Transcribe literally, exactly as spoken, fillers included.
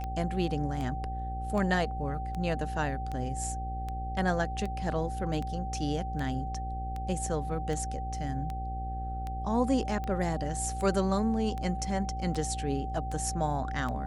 and reading lamp for night work near the fireplace, an electric kettle for making tea at night, a silver biscuit tin. All the apparatus for the lonely, intent industry of the small hour.